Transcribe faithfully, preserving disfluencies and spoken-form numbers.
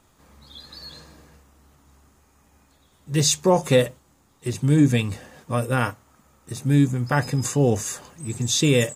this sprocket is moving like that. It's moving back and forth. You can see it